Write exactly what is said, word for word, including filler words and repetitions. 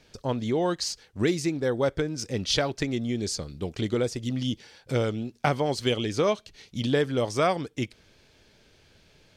on the orcs, raising their weapons and shouting in unison. Donc Legolas et Gimli euh, avancent vers les orques, ils lèvent leurs armes et